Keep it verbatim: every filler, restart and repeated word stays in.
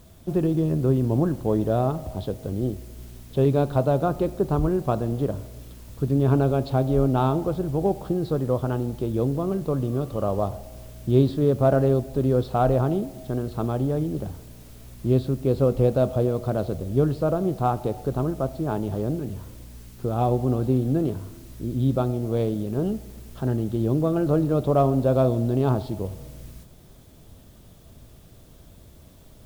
들에게 너희 몸을 보이라 하셨더니 저희가 가다가 깨끗함을 받은지라. 그 중에 하나가 자기의 나은 것을 보고 큰 소리로 하나님께 영광을 돌리며 돌아와 예수의 발 아래 엎드려 살해하니 저는 사마리아인이라. 예수께서 대답하여 가라사대 열 사람이 다 깨끗함을 받지 아니하였느냐? 그 아홉은 어디 있느냐? 이 이방인 외에는 하나님께 영광을 돌리러 돌아온 자가 없느냐 하시고